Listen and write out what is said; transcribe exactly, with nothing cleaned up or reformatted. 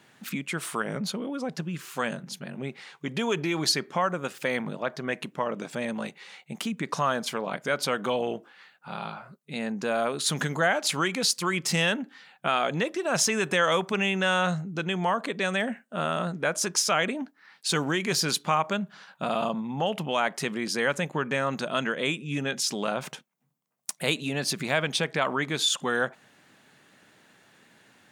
future friends. So we always like to be friends, man. We we do a deal. We say part of the family. We like to make you part of the family and keep your clients for life. That's our goal. Uh, and uh, some congrats, Regus three ten. Uh, Nick, did I see that they're opening uh, the new market down there? Uh, that's exciting. So Regus is popping. Uh, multiple activities there. I think we're down to under eight units left. Eight units. If you haven't checked out Regus Square,